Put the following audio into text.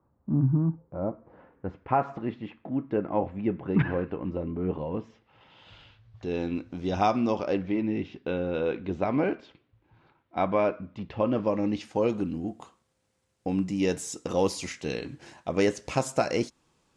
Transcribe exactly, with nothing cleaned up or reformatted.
Mhm. Ja, das passt richtig gut, denn auch wir bringen heute unseren Müll raus. Denn wir haben noch ein wenig äh, gesammelt, aber die Tonne war noch nicht voll genug, um die jetzt rauszustellen. Aber jetzt passt da echt